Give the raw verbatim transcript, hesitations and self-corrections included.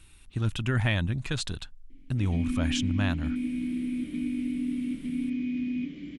He lifted her hand and kissed it in the old-fashioned manner.